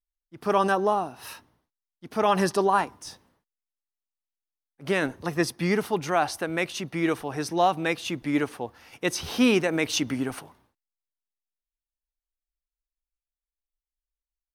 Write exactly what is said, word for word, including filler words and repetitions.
You put on that love. You put on His delight. Again, like this beautiful dress that makes you beautiful. His love makes you beautiful. It's He that makes you beautiful.